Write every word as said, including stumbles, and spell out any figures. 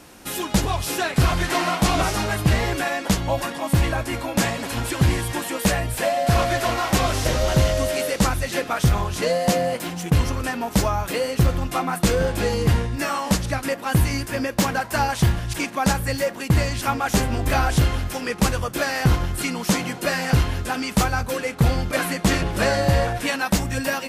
Sous le porche, gravé dans la roche. Là on reste les mêmes, on retranscrit la vie qu'on mène. Sur disque ou sur scène, c'est gravé dans la roche. Malgré tout ce qui s'est passé, j'ai pas changé. Je suis toujours le même enfoiré, je retourne pas ma teubée. Non, je garde mes principes et mes points d'attache. Je kiffe pas la célébrité, je ramasse juste mon cash. Pour mes points de repère, sinon je suis du père. L'ami Falago, les compères, c'est plus père. Rien à foutre de leur